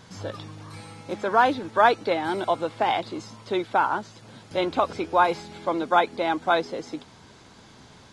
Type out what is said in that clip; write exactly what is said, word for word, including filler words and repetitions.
If the rate of breakdown of the fat is too fast, then toxic waste from the breakdown process